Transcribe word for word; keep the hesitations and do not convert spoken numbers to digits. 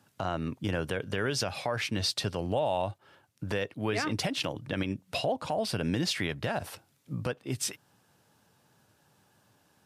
um, you know, there there is a harshness to the law that was yeah. intentional. I mean, Paul calls it a ministry of death, but it's